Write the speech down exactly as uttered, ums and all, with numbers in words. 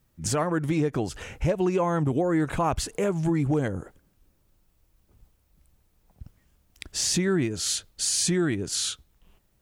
Armored vehicles, heavily armed warrior cops everywhere. Serious, serious